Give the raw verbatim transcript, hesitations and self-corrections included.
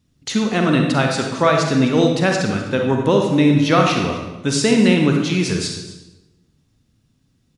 Two eminent types of Christ in the Old Testament that were both named Joshua, the same name with Jesus.